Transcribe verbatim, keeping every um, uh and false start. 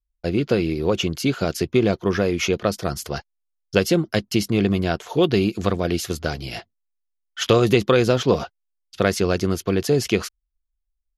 Авито и очень тихо оцепили окружающее пространство. Затем оттеснили меня от входа и ворвались в здание. «Что здесь произошло?» — спросил один из полицейских.